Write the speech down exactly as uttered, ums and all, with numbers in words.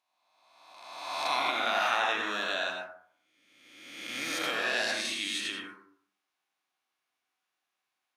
I would, uh, as you used to.